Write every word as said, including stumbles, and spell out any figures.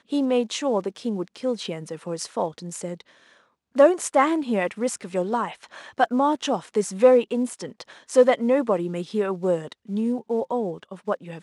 He made sure the king would kill Cienzo for his fault and said, "Don't stand here at risk of your life, but march off this very instant, so that nobody may hear a word, new or old, of what you have